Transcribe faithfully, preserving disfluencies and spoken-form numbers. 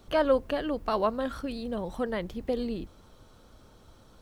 แกรู้แกรู้เปล่าว่ามันคืออีหนองคนนั้นที่เป็นลีด